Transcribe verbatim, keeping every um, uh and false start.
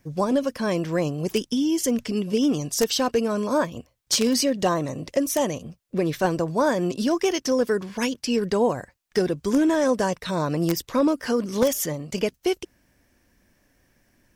one-of-a-kind ring with the ease and convenience of shopping online. Choose your diamond and setting. When you find the one, you'll get it delivered right to your door. Go to Blue Nile dot com and use promo code LISTEN to get fifty